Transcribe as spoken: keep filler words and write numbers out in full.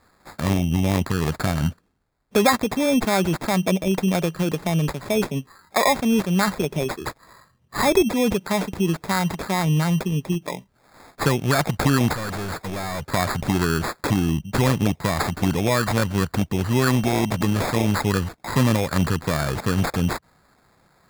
over a long period of time. The racketeering charges Trump and eighteen other co-defendants are facing are often used in mafia cases. How did Georgia prosecutors plan to try nineteen people? So racketeering charges allow prosecutors to jointly prosecute a large number of people who are engaged in the same sort of criminal enterprise. For instance,